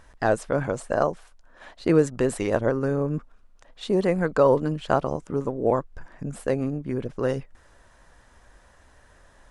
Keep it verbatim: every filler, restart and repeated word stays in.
As for herself, she was busy at her loom, shooting her golden shuttle through the warp and singing beautifully.